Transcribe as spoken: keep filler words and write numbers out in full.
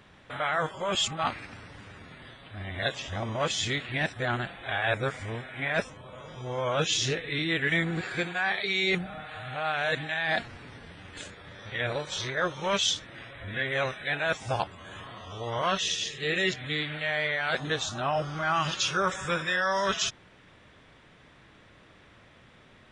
Barhosma. Het was ik net aan het verkeerd. Was iedereen genaamd. En heel zeer was. Heel in het thought. Was it is being a misnomer for their